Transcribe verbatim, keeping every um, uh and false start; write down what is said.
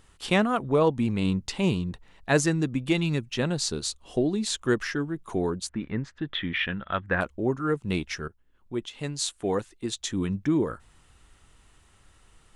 cannot well be maintained, as in the beginning of Genesis, Holy Scripture records the institution of that order of nature which henceforth is to endure.